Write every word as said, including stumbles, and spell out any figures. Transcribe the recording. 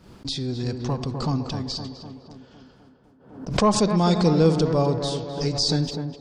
to their proper context. The Prophet Michael lived about eighth century.